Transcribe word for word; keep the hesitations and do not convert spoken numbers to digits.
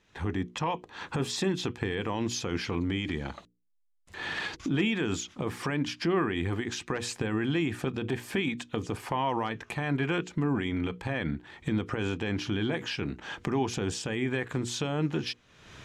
hooded top have since appeared on social media. Leaders of French Jewry have expressed their relief at the defeat of the far-right candidate Marine Le Pen in the presidential election, but also say they're concerned that